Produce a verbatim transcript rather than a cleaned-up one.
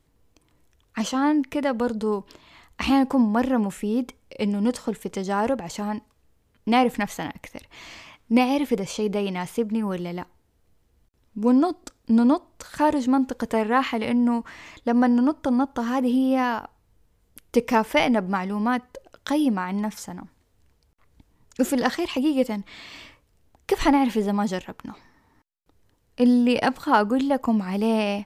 عشان كده برضو أحيانا يكون مرة مفيد إنه ندخل في تجارب عشان نعرف نفسنا أكثر، نعرف إذا الشيء ده يناسبني ولا لا، وننط ننط خارج منطقة الراحة، لأنه لما ننط النطة هذه هي تكافئنا بمعلومات قيمة عن نفسنا. وفي الأخير حقيقة كيف حنعرف إذا ما جربنا؟ اللي أبغى أقول لكم عليه